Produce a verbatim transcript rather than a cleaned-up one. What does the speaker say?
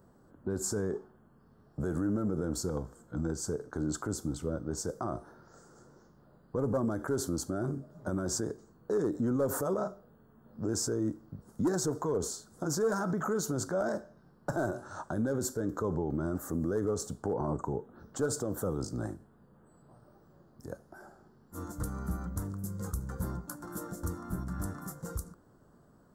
they'd say, they'd remember themselves, and they'd say, because it's Christmas, right? They say, ah, what about my Christmas, man? And I say, hey, you love fella? They say, yes, of course. I say, happy Christmas, guy. I never spent kobo, man, from Lagos to Port Harcourt, just on fella's name. Yeah.